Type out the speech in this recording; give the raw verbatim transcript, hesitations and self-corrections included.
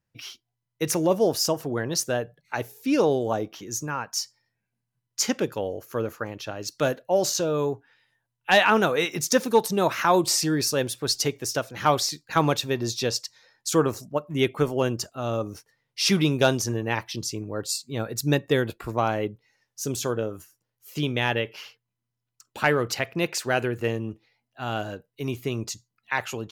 it's a level of self-awareness that I feel like is not typical for the franchise, but also I, I don't know. It, it's difficult to know how seriously I'm supposed to take this stuff and how, how much of it is just sort of what the equivalent of shooting guns in an action scene where it's, you know, it's meant there to provide some sort of thematic pyrotechnics rather than uh, anything to actually